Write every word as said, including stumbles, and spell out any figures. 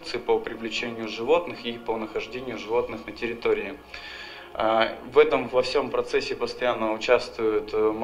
по привлечению животных и по нахождению животных на территории. В этом во всем процессе постоянно участвуют